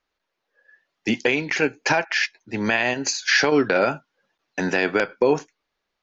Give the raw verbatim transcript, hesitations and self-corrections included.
The angel touched the man's shoulder, and they were both